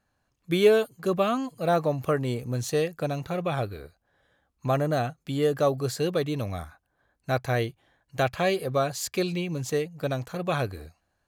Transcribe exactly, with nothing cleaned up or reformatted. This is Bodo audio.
बियो गोबां रागमफोरनि मोनसे गोनांथार बाहागो, मानोना बियो गाव गोसो बायदि नङा, नाथाय दाथाय एबा स्केलनि मोनसे गोनांथार बाहागो।